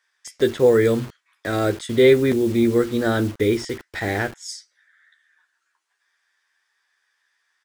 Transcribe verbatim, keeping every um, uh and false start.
tutorial. Uh, today we will be working on basic paths.